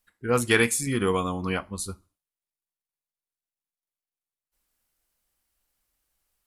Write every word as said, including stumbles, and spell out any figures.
Biraz gereksiz geliyor bana onu yapması.